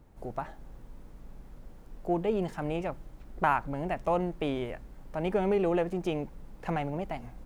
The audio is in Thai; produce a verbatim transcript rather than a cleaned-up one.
กูปะกูได้ยินคำนี้จากปากมึงตั้งแต่ต้นปีตอนนี้กูยังไม่รู้เลยว่าจริงๆทำไมมึงไม่แต่ง